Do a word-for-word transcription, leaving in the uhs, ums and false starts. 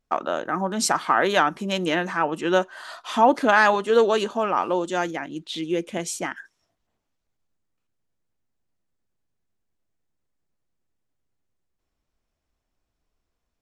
的，然后跟小孩一样，天天黏着它，我觉得好可爱。我觉得我以后老了，我就要养一只约克夏。